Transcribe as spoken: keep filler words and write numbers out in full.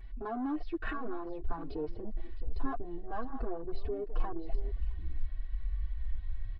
My master Chiron, replied Jason, taught me long ago to destroy the chemist.